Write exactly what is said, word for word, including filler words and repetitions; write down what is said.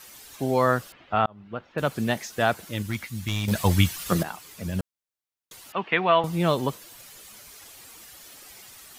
for um, let's set up the next step and reconvene a week from now. And then, okay, well, you know, look.